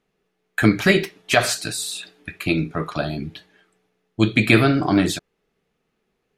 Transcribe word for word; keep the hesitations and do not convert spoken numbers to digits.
Complete justice, the king proclaimed, would be given on his